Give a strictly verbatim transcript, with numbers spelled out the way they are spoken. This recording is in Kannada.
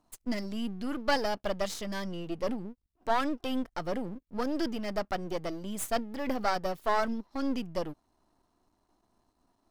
ನಲ್ಲಿ ದುರ್ಬಲ ಪ್ರದರ್ಶನ ನೀಡಿದರೂ ಪಾಂಟಿಂಗ್ ಅವರು ಒಂದು ದಿನದ ಪಂದ್ಯದಲ್ಲಿ ಸದೃಢವಾದ ಫಾರ್ಮ್ ಹೊಂದಿದ್ದರು.